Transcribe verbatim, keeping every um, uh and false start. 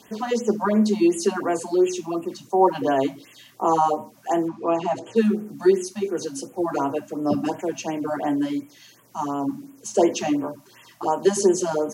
I'm pleased to bring to you Senate Resolution one fifty-four today, uh, and I have two brief speakers in support of it from the Metro Chamber and the um, State Chamber. Uh, this is a